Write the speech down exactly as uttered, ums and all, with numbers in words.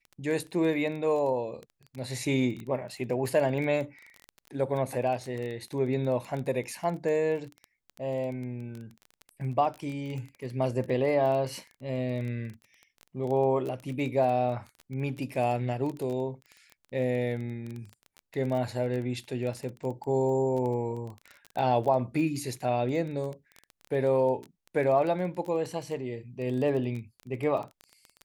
yo estuve viendo, no sé si, bueno, si te gusta el anime, lo conocerás. eh, estuve viendo Hunter x Hunter, em, Bucky, que es más de peleas, em, luego la típica mítica Naruto. em, ¿Qué más habré visto yo hace poco? Ah, One Piece estaba viendo, pero, pero háblame un poco de esa serie, del Leveling, ¿de qué va?